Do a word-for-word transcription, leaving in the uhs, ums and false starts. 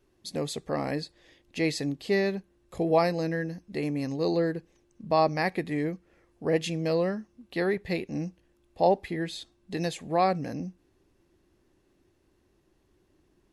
It's no surprise. Jason Kidd, Kawhi Leonard, Damian Lillard, Bob McAdoo, Reggie Miller, Gary Payton, Paul Pierce, Dennis Rodman,